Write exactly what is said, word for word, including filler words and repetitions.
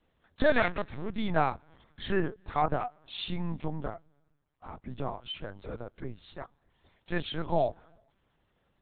这两个徒弟呢，是他的心中的啊比较选择的对象。这时候